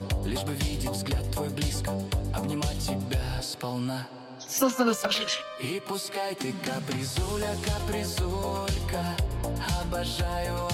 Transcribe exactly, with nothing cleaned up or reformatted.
лишь бы видеть взгляд твой близко, обнимать тебя сполна. И пускай ты капризуля, капризулька, обожаю